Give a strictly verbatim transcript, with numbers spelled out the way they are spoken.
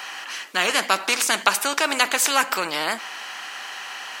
Na jeden papír jsem pastelkami nakreslila koně.